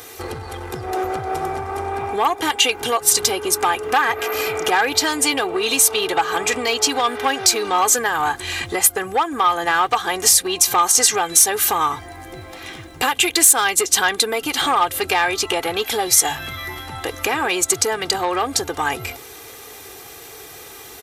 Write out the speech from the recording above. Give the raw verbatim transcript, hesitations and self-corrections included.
While Patrick plots to take his bike back, Gary turns in a wheelie speed of one hundred eighty-one point two miles an hour, less than one mile an hour behind the Swede's fastest run so far. Patrick decides it's time to make it hard for Gary to get any closer, but Gary is determined to hold on to the bike.